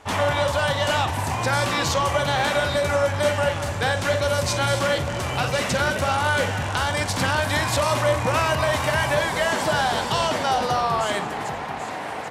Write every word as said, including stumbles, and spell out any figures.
He'll take it up. Tandy Sovereign ahead of Litter and Limerick. Then Rickard and Snowbury as they turn for home. And it's Tandy Sovereign, Bradley Kent who gets there on the line.